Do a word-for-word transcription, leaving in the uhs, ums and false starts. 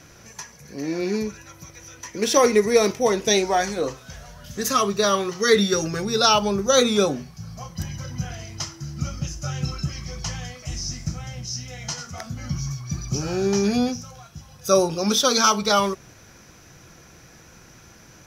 Mm-hmm. Let me show you the real important thing right here. This is how we got on the radio, man. We live on the radio. Mm-hmm. So I'm gonna show you how we got on the